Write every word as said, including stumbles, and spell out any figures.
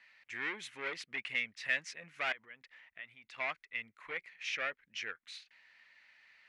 Drew's voice became tense and vibrant, and he talked in quick, sharp jerks.